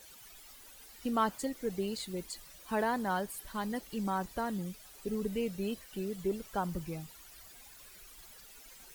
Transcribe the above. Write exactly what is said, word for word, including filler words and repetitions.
ਹਿਮਾਚਲ ਪ੍ਰਦੇਸ਼ ਵਿੱਚ ਹੜ੍ਹਾਂ ਨਾਲ ਸਥਾਨਕ ਇਮਾਰਤਾਂ ਨੂੰ ਰੁੜ੍ਹਦੇ ਦੇਖ ਕੇ ਦਿਲ ਕੰਬ ਗਿਆ।